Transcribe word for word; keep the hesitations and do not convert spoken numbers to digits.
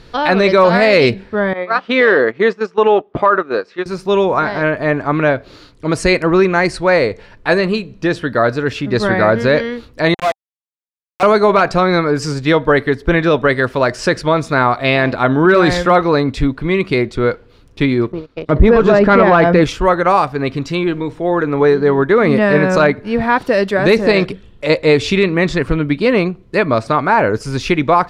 Oh, and they go, already, hey, right. here, here's this little part of this. Here's this little, right. I, and I'm gonna, I'm gonna say it in a really nice way. And then he disregards it, or she disregards right. it. Mm-hmm. And you're like, how do I go about telling them this is a deal breaker? It's been a deal breaker for like six months now, and I'm really right. struggling to communicate to it to you. And people but just like, kind yeah. of like they shrug it off, and they continue to move forward in the way that they were doing it. No, and it's like you have to address. They it. think if she didn't mention it from the beginning, it must not matter. This is a shitty box.